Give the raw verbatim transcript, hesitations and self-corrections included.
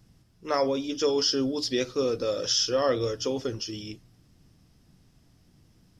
纳沃伊州是乌兹别克的十二个州份之一。